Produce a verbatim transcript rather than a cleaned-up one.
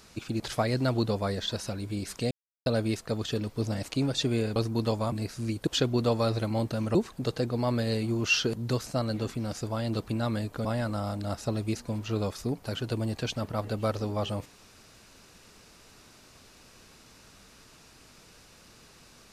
W tej chwili trwa jedna budowa jeszcze sali wiejskiej. Sala wiejska w osiedlu poznańskim, właściwie rozbudowa z V I T-u, przebudowa z remontem rów. Do tego mamy już dostane dofinansowanie, dopinamy konia na, na salę wiejską w Brzozowcu, także to będzie też naprawdę bardzo, uważam,